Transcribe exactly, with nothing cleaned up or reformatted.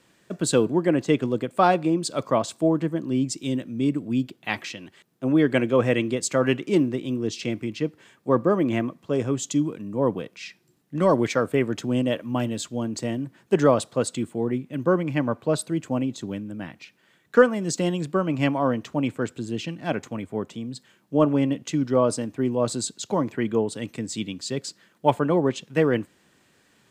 episode, we're going to take a look at five games across four different leagues in midweek action. And we are going to go ahead and get started in the English Championship, where Birmingham play host to Norwich. Norwich are favored to win at minus one ten, the draw is plus two forty, and Birmingham are plus three twenty to win the match. Currently in the standings, Birmingham are in twenty-first position out of twenty-four teams, one win, two draws, and three losses, scoring three goals and conceding six, while for Norwich, they're in